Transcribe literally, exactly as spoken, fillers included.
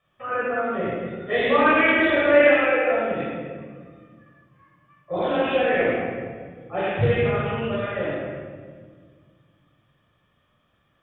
अच्छे कानून बनाए